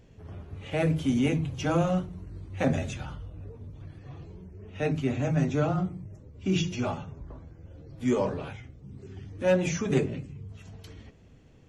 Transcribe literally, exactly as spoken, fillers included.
هر کی یک جا همه جا، her ki همه جا hiç ca diyorlar. Yani şu demek,